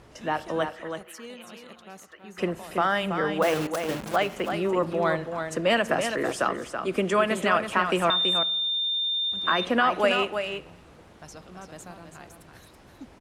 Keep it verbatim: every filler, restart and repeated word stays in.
to that electric. You can find your way to the life that you were born to manifest for yourself. You can join us now at Kathy Hart. I cannot wait.